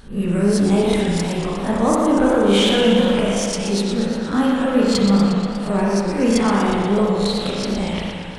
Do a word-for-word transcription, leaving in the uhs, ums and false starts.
We rose late from table, and while my brother was showing our guest to his room, I hurried to mine, for I was very tired and longed to get to bed.